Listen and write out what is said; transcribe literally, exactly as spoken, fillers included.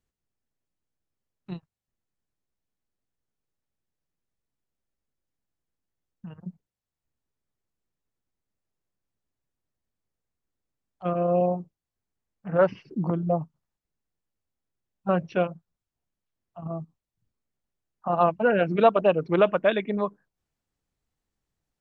हम्म, हम्म। अ, रसगुल्ला। अच्छा। हाँ हाँ हाँ, पता है रसगुल्ला, पता है रसगुल्ला पता है, लेकिन वो